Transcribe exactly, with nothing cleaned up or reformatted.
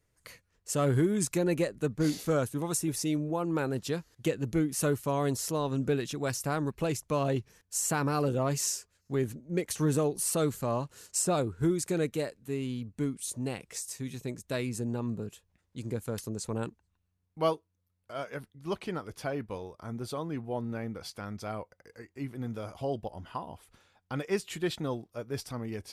So who's going to get the boot first? We've obviously seen one manager get the boot so far in Slaven Bilic at West Ham, replaced by Sam Allardyce, with mixed results so far. So who's going to get the boot next? Who do you think's days are numbered? You can go first on this one, Ant. Well, uh, looking at the table, and there's only one name that stands out, even in the whole bottom half. And it is traditional at this time of year to